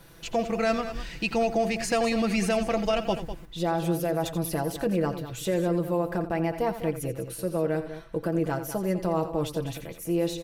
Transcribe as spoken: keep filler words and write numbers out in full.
com um programa e com a convicção e uma visão para mudar a Póvoa. Já José Vasconcelos, candidato do Chega, levou a campanha até à freguesia da Coçadora. O candidato salientou a aposta nas freguesias